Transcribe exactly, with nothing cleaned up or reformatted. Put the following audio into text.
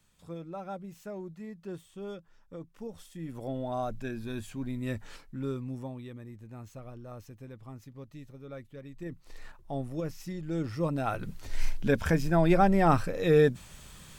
l'Arabie Saoudite se poursuivront, a souligné le mouvement yéménite d'Ansarallah. C'était les principaux titres de l'actualité. En voici le journal. Le président iranien est